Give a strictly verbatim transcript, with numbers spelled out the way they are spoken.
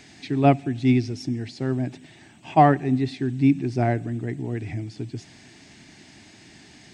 It's your love for Jesus and your servant heart and just your deep desire to bring great glory to him. So just